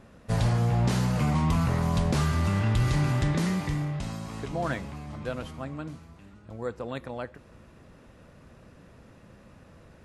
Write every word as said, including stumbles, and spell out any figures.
Good morning. I'm Dennis Klingman, and we're at the Lincoln Electric